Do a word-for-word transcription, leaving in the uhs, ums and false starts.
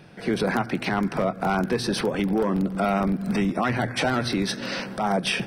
He was a happy camper, and this is what he won, um, the I HACK Charities badge.